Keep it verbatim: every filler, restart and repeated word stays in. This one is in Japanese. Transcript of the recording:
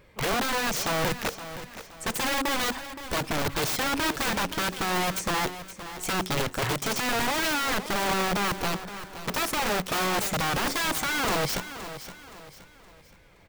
ポーラーショー。卒業後は東京発商業界で経験を積み、せんきゅうひゃくはちじゅうななねんに沖縄を出て、お父さんが経営するロジャーさんを入社。